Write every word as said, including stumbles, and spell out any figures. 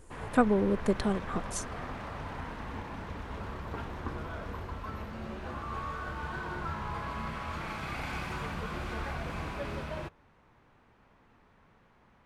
trouble with the toilet hots.